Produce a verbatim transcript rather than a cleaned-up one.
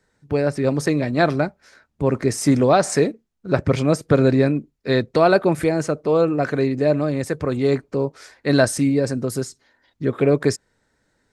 puedas, digamos, engañarla, porque si lo hace, las personas perderían eh, toda la confianza, toda la credibilidad, ¿no? En ese proyecto, en las sillas. Entonces, yo creo que